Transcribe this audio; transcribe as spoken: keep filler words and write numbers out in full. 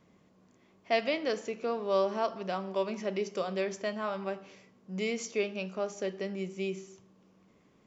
having the sequence will help with the ongoing studies to understand how and why this strain can cause certain disease